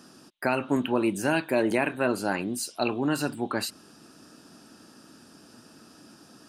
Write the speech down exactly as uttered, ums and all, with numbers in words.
Cal puntualitzar que al llarg dels anys algunes advocacies